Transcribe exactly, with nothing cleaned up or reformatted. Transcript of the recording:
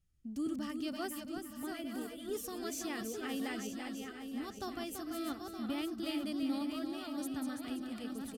दुर्भाग्यवश मलाई धेरै समस्याहरू आइलागे। म तपाईसँग ब्याङ्क लेनदेन नगर्ने अवस्थामा आइपुगेको छु।